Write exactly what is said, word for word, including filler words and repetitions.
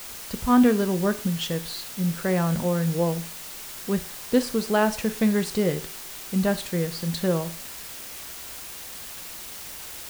to ponder little workmanships in crayon or in wool. With this was last her fingers did, industrious until